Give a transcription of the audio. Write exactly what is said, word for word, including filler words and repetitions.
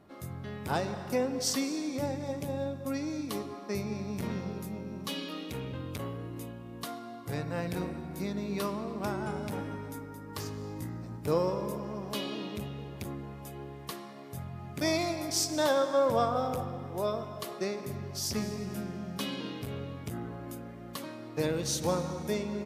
I can see everything when I look in your eyes, and though things never are what they seem, there is one thing